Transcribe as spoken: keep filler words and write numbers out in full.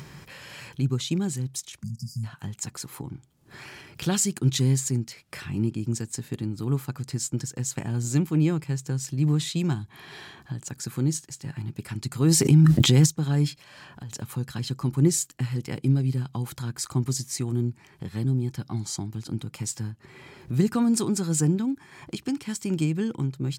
Libor Schima selbst spielte hier Altsaxophon. Klassik und Jazz sind keine Gegensätze für den Solofagottisten des S W R-Symphonieorchesters Libor Schima. Als Saxophonist ist er eine bekannte Größe im Jazzbereich. Als erfolgreicher Komponist erhält er immer wieder Auftragskompositionen renommierter Ensembles und Orchester. Willkommen zu unserer Sendung. Ich bin Kerstin Gebel und möchte